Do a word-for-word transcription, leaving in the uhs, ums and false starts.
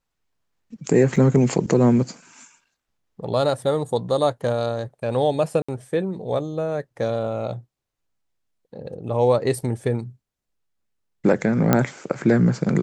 انت ايه افلامك المفضله عامه؟ والله انا افلامي المفضله ك... كنوع مثلا فيلم ولا ك اللي هو اسم الفيلم. لا، كان عارف افلام مثلا